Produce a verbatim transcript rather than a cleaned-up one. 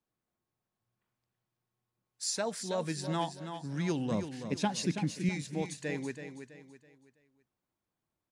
Self-love is not real love. It's actually confused more today with